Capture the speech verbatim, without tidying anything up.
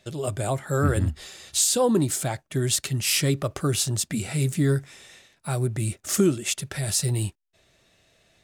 little about her. Mm-hmm. And so many factors can shape a person's behavior. I would be foolish to pass any